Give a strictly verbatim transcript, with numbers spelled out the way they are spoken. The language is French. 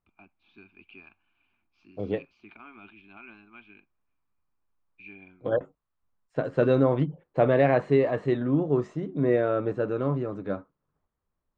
à tout ça. Fait que c'est Ok. c'est quand même original. Honnêtement, je, je... Ouais. Ça, ça donne envie. Ça m'a l'air assez, assez lourd aussi, mais, euh, mais ça donne envie en tout cas.